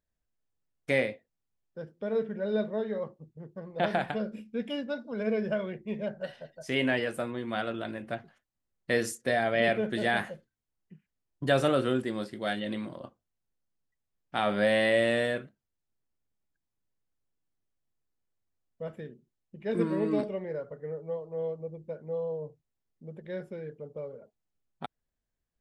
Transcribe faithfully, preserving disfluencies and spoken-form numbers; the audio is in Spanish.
¿Qué? Te espero el final del rollo. No, sí está- es que está culero ya, güey. Sí, no, ya están muy malos, la neta. Este, a ver, pues ya. Ya son los últimos, igual, ya ni modo. A ver. Fácil. Si quieres te pregunto mm, otro, mira, para que no, no, no, no, te, no, no te quedes eh, plantado, mira.